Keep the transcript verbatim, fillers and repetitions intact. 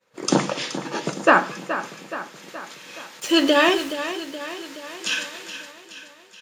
Stop, stop, stop, stop, stop. Today, today, today, today, today.